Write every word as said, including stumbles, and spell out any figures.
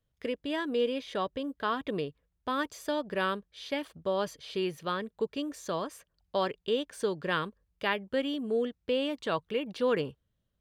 कृपया मेरे shopping cart में पाँच सौ ग्राम शेफ़बॉस शेज़वान कुकिंग सॉस और एक सौ ग्राम कैडबरी मूल पेय चॉकलेट जोड़ें।